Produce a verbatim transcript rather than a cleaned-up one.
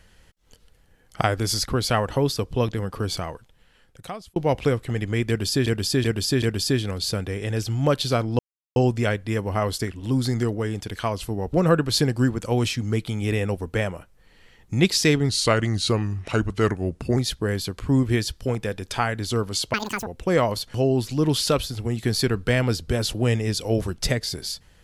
Hi, this is Chris Howard, host of Plugged In with Chris Howard. The College Football Playoff Committee made their decision, their decision, their decision, their decision on Sunday, and as much as I loathe the idea of Ohio State losing their way into the college football, one hundred percent agree with O S U making it in over Bama. Nick Saban citing some hypothetical point spreads to prove his point that the Tide deserve a spot in the playoffs holds little substance when you consider Bama's best win is over Texas.